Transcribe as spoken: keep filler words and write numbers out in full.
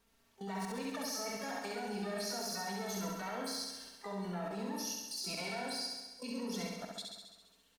La fruita seca era diverses baies locals com nabius, cireres i rosetes.